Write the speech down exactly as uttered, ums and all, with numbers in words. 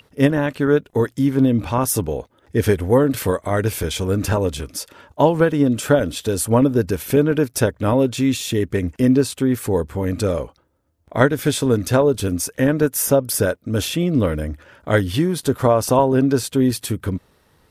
inaccurate, or even impossible if it weren't for artificial intelligence, already entrenched as one of the definitive technologies shaping Industry four point oh. Artificial intelligence and its subset, machine learning, are used across all industries to com-